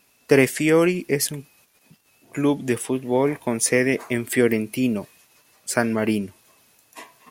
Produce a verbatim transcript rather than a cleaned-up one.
Tre Fiori es un club de fútbol con sede en Fiorentino, San Marino.